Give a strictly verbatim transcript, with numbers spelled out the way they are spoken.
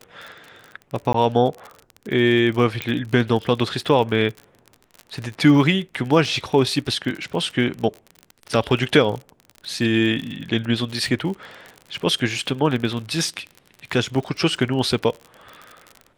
apparemment. Et bref, il, il baigne dans plein d'autres histoires, mais c'est des théories que moi j'y crois aussi parce que je pense que, bon, c'est un producteur, hein. C'est, il a une maison de disques et tout. Je pense que justement, les maisons de disques, ils cachent beaucoup de choses que nous on sait pas.